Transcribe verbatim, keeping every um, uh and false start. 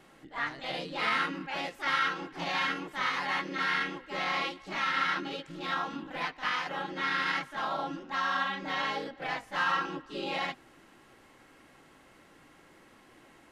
ตติยามเปสังเทียงสารนังเกชามิขยมพระกรุณาสมดลในพระสังเกียรติ